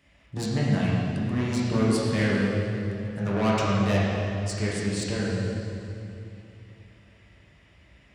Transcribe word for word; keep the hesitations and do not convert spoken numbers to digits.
It is midnight, the breeze blows fairly, and the watch on deck scarcely stirred.